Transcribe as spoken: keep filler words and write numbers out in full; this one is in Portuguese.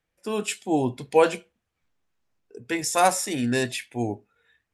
Tu, tipo, tu pode pensar assim, né? Tipo.